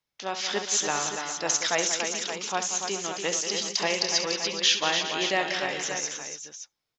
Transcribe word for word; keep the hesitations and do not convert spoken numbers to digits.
Dwa-Fritzlar. Das Kreisgebiet umfasst den nordwestlichen Teil des heutigen Schwalm-Eder-Kreises.